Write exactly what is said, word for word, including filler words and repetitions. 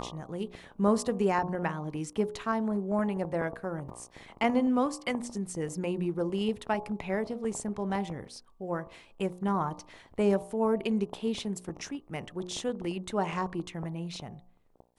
Fortunately, most of the abnormalities give timely warning of their occurrence, and in most instances may be relieved by comparatively simple measures, or, if not, they afford indications for treatment which should lead to a happy termination.